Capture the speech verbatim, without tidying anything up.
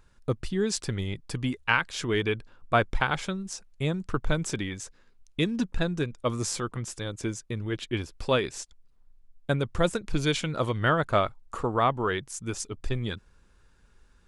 appears to me to be actuated by passions and propensities independent of the circumstances in which it is placed, and the present position of America corroborates this opinion.